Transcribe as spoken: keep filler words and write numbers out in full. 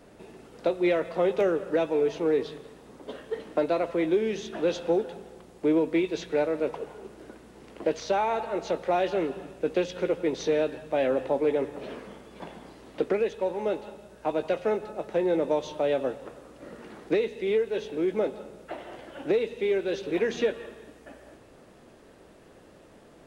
that we are counter-revolutionaries, and that if we lose this vote, we will be discredited. It's sad and surprising that this could have been said by a Republican. The British government have a different opinion of us, however. They fear this movement. They fear this leadership.